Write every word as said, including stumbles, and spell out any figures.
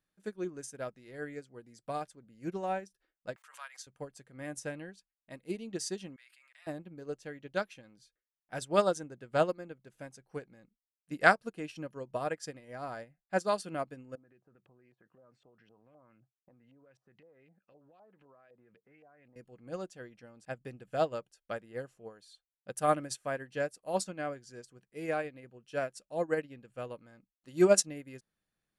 specifically listed out the areas where these bots would be utilized, like providing support to command centers and aiding decision-making and military deductions, as well as in the development of defense equipment. The application of robotics and A I has also not been limited to the police or ground soldiers alone. In the U S today, a wide variety of A I-enabled military drones have been developed by the Air Force. Autonomous fighter jets also now exist with A I-enabled jets already in development. The U S Navy is